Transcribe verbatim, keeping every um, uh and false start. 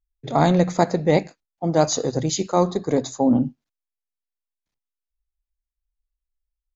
Uteinlik foar tebek omdat se it risiko te grut fûnen.